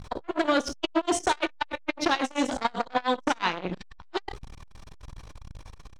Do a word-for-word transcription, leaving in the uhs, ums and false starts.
one of the most famous sci-fi franchises of all time.